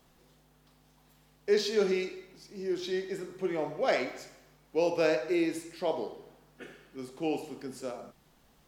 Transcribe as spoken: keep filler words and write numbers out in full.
issue he, he or she isn't putting on weight, well, there is trouble. There's cause for concern.